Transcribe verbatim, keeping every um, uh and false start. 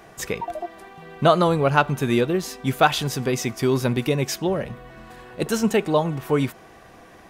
Escape. Not knowing what happened to the others, you fashion some basic tools and begin exploring. It doesn't take long before you